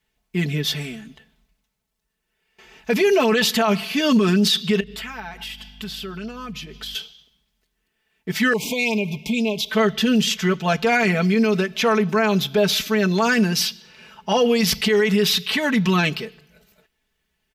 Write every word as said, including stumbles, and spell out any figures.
in his hand. Have you noticed how humans get attached to certain objects? If you're a fan of the Peanuts cartoon strip like I am, you know that Charlie Brown's best friend Linus always carried his security blanket.